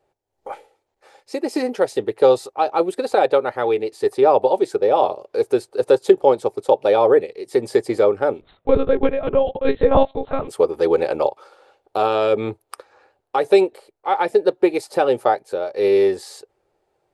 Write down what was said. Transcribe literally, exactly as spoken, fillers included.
See, this is interesting because I, I was going to say I don't know how in it City are, but obviously they are. If there's if there's two points off the top, they are in it. It's in City's own hands. Whether they win it or not, it's in Arsenal's hands. Whether they win it or not. Um, I think I, I think the biggest telling factor is